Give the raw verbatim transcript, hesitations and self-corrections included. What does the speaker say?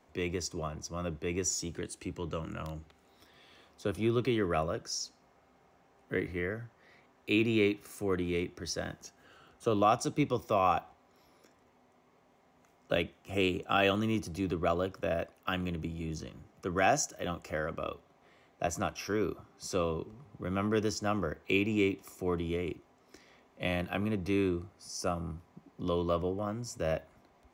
biggest ones, one of the biggest secrets people don't know. So if you look at your relics right here, eighty-eight, forty-eight percent. So lots of people thought, like, hey, I only need to do the relic that I'm going to be using. The rest, I don't care about. That's not true. So remember this number, eighty-eight, forty-eight. And I'm going to do some low-level ones that